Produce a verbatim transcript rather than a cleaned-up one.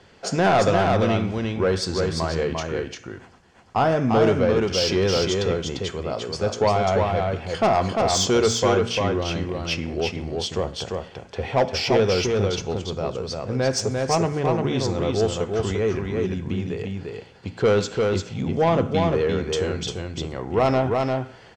It's now that I'm winning, winning races, races in my age, my age group. I am motivated, I am motivated to share those share techniques, techniques with others. That's why That's I, why I have become, become a certified Qi running and Qi walking instructor to help to share those principles with others. And that's the fundamental reason that I've also created Really Be There. Because if you want to be there in terms of being a runner,